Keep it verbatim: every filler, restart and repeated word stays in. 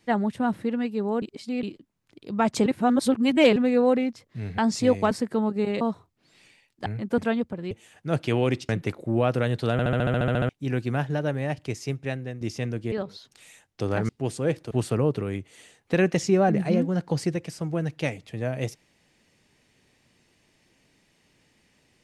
era mucho más firme que Boric. Y Bachelet fue más firme que Boric. Mm, Han sido sí. cuatro, como que... Oh, Mm. en todos los años perdí. No, es que Boric durante cuatro años totalmente. Y lo que más lata me da es que siempre anden diciendo que Dios. totalmente puso esto, puso lo otro. Y de repente sí, vale, hay Ujú. algunas cositas que son buenas que ha hecho. Ya es